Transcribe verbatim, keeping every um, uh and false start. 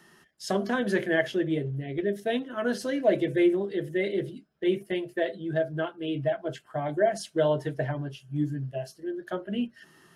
sometimes it can actually be a negative thing, honestly. Like if they if they if they think that you have not made that much progress relative to how much you've invested in the company,